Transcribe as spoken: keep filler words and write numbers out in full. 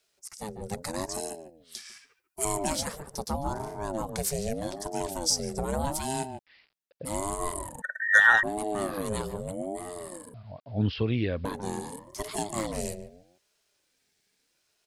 كتاب مذكراته يشرح التطور موقفه من القضية الفلسطينية. طبعا هو فيه مما عاناه من عنصرية بعد ترحيل أهلهم